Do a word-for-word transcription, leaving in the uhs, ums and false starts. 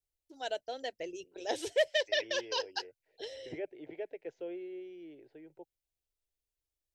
Tu maratón de películas. Sí, oye. Y fíjate, y fíjate que soy, soy un poco